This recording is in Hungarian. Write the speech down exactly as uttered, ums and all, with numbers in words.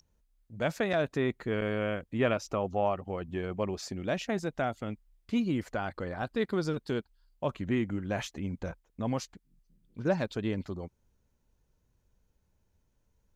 Befejelték, jelezte a VAR, hogy valószínű leshelyzet áll fönn, kihívták a játékvezetőt, aki végül lest intett. Na most lehet, hogy én tudom.